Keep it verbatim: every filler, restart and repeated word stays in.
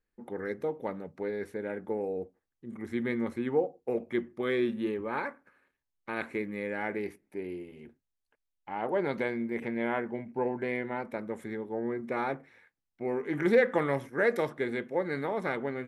correcto, cuando puede ser algo inclusive nocivo o que puede llevar a generar este, a, bueno, de, de generar algún problema, tanto físico como mental, por, inclusive con los retos que se ponen, ¿no? O sea, bueno,